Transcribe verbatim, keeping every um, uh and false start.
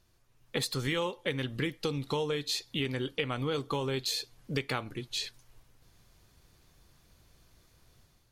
Estudió en el Brighton College y en el Emmanuel College de Cambridge.